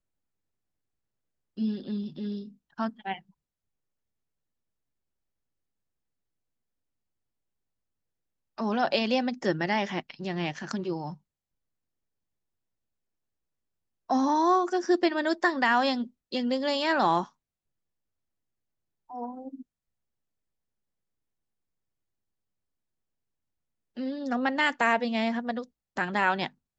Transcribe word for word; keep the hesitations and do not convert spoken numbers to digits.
อืมอืมอืมเข้าใจโอ้แล้วเอเลี่ยนมันเกิดมาได้ค่ะยังไงคะคุณยูอ๋อก็คือเป็นมนุษย์ต่างดาวอย่างอย่างนึงอะไรเงี้ยเหรออ๋ออืมแล้วมันหน้าตาเป็นไงครับมนุษย์ต่างดาวเนี่ย